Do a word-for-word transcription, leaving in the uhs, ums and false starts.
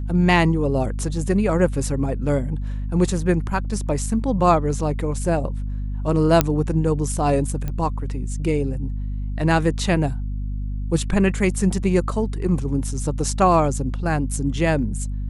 a manual art such as any artificer might learn, and which has been practiced by simple barbers like yourself, on a level with the noble science of Hippocrates, Galen, and Avicenna, which penetrates into the occult influences of the stars and plants and gems,